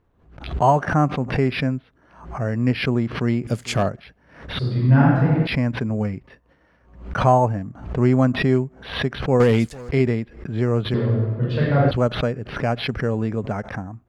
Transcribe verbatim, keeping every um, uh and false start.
All consultations are initially free of charge, so do not take a chance and wait. Call him, three one two, six four eight, eight eight zero zero, or check out his website at scott shapiro legal dot com.